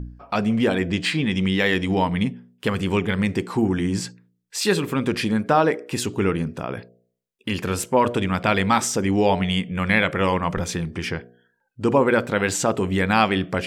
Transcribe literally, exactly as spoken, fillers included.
ad inviare decine di migliaia di uomini, chiamati volgarmente coolies, sia sul fronte occidentale che su quello orientale. Il trasporto di una tale massa di uomini non era però un'opera semplice. Dopo aver attraversato via nave il Pacifico